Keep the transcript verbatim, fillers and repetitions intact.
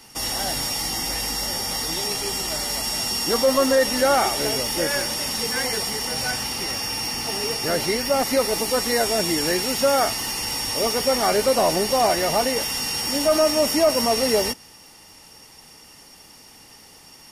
你不分没几啊？对对。要现在小个都个这样个是，类似说，我个在哪里都大风大，要哈里，你他妈是小个嘛是有。